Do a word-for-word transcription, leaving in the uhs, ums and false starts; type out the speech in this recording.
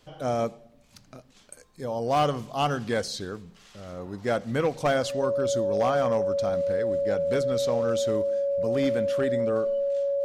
Uh, you know, a lot of honored guests here. Uh, we've got middle-class workers who rely on overtime pay. We've got business owners who believe in treating their